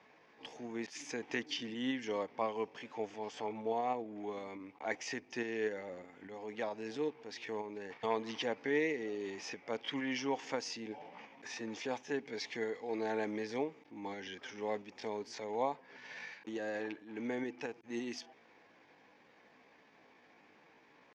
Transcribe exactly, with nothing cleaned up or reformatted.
trouver cet équilibre, j'aurais pas repris confiance en moi ou euh, accepté euh, le regard des autres parce qu'on est handicapé et c'est pas tous les jours facile. C'est une fierté parce qu'on est à la maison, moi j'ai toujours habité en Haute-Savoie, il y a le même état d'esprit.